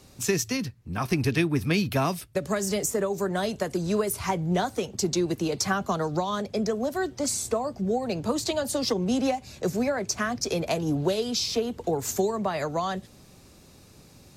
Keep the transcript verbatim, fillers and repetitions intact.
insisted, nothing to do with me, Gov. The president said overnight that the U S had nothing to do with the attack on Iran and delivered this stark warning, posting on social media, if we are attacked in any way, shape, or form by Iran,